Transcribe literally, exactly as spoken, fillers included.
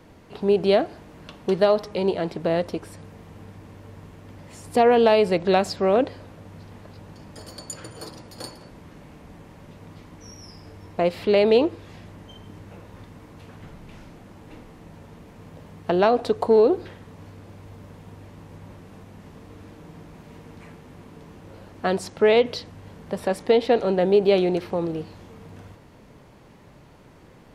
media without any antibiotics. Sterilize a glass rod by flaming. Allow to cool. And spread the suspension on the media uniformly.